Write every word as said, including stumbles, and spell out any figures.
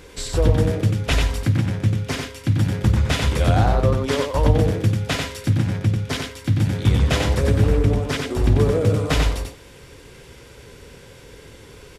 So you're out on your own. You know everyone in the world